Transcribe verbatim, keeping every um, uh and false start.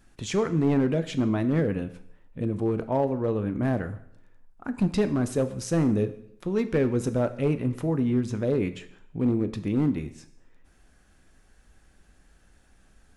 To shorten the introduction of my narrative and avoid all irrelevant matter, I content myself with saying that Felipe was about eight and forty years of age when he went to the Indies.